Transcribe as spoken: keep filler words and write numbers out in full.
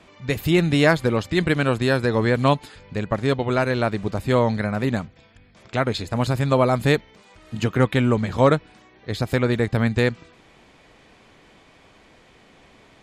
de cien días, de los cien primeros días de gobierno del Partido Popular en la Diputación granadina. Claro, y si estamos haciendo balance, yo creo que lo mejor es hacerlo directamente